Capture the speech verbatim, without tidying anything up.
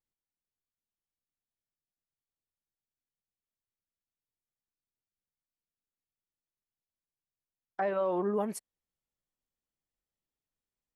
ايوه والوان.